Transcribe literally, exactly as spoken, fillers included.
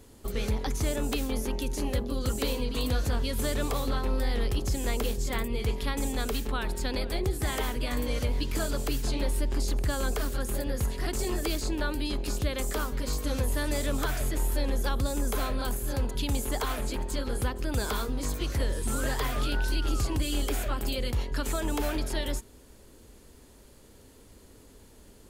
Beni açarım bir müzik içinde bulur beni bir nota. Yazarım olanları, içimden geçenleri, kendimden bir parça, neden üzer ergenleri. Bir kalıp içine sıkışıp kalan kafasınız. Kaçınız yaşından büyük işlere kalkıştınız. Sanırım haksızsınız, ablanız anlatsın. Kimisi azıcık cılız, aklını almış bir kız. Bura erkeklik için değil ispat yeri. Kafanı monitöre